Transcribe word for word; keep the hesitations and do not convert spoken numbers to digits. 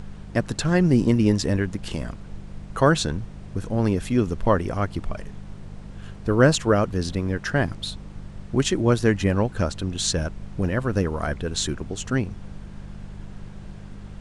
At the time the Indians entered the camp, Carson, with only a few of the party, occupied it. The rest were out visiting their traps, which it was their general custom to set whenever they arrived at a suitable stream.